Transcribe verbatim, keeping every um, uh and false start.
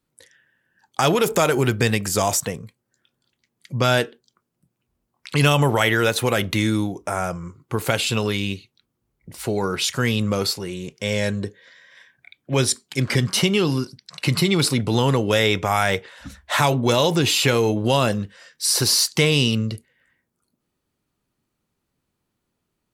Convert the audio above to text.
I would have thought it would have been exhausting. But, you know, I'm a writer. That's what I do um, professionally for screen mostly, and was in continu- continuously blown away by how well the show, one, sustained